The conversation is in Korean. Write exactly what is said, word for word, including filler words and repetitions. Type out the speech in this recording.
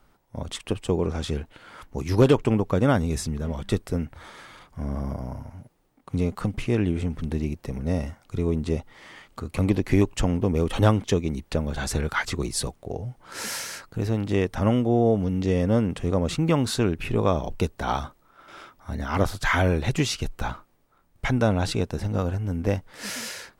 어, 직접적으로 사실 뭐 유가족 정도까지는 아니겠습니다만 어쨌든 어, 굉장히 큰 피해를 입으신 분들이기 때문에 그리고 이제 그 경기도 교육청도 매우 전향적인 입장과 자세를 가지고 있었고 그래서 이제 단원고 문제는 저희가 뭐 신경 쓸 필요가 없겠다. 그냥 알아서 잘 해주시겠다. 판단을 하시겠다 생각을 했는데